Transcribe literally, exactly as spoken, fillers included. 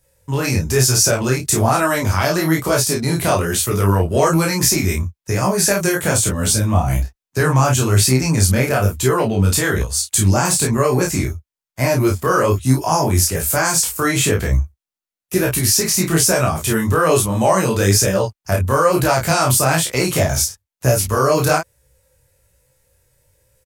Assembly and disassembly to honoring highly requested new colors for their award-winning seating, they always have their customers in mind. Their modular seating is made out of durable materials to last and grow with you. And with Burrow, you always get fast, free shipping. Get up to sixty percent off during Burrow's Memorial Day sale at burrow dot com slash A cast. That's burrow dot com.